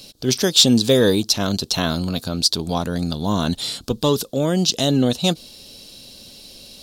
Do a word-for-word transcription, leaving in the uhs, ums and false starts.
The restrictions vary town to town when it comes to watering the lawn, but both Orange and Northampton